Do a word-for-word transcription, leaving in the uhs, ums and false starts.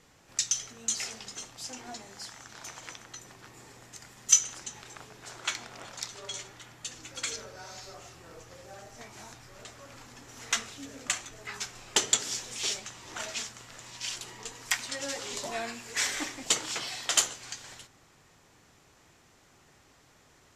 some, some hunters.